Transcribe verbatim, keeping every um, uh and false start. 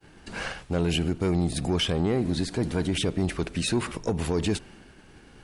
Należy wypełnić zgłoszenie i uzyskać dwadzieścia pięć podpisów w obwodzie.